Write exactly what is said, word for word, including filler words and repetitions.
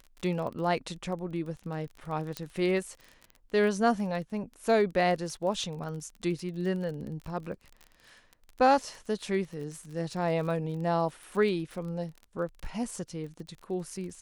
do not like to trouble you with my private affairs. There is nothing I think so bad as washing one's dirty linen in public. But the truth is that I am only now free from the rapacity of the De Courcys.